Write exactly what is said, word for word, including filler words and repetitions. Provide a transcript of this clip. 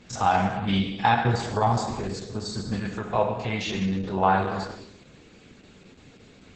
time, the Atlas Rossicus was submitted for publication in Delilah's